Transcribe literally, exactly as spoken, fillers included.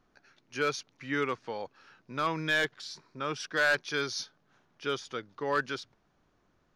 just beautiful. No nicks, no scratches, just a gorgeous